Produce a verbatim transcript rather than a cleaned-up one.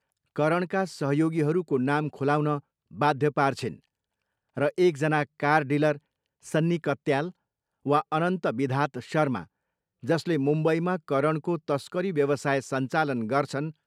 करणका सहयोगीहरूको नाम खुलाउन बाध्य पार्छिन् र एकजना कार डिलर सन्नी कत्याल वा अनन्त विधात शर्मा, जसले मुम्बईमा करणको तस्करी व्यवसाय सञ्चालन गर्छन्,